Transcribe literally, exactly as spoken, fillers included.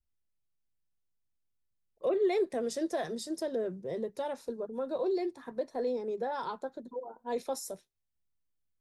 قول لي انت، مش انت مش انت اللي اللي بتعرف في البرمجة، قول لي انت حبيتها ليه، يعني ده اعتقد هو هيفسر.